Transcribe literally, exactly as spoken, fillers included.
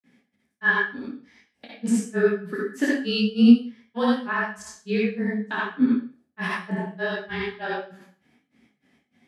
Um, and so recently, one last year, um, I had a kind of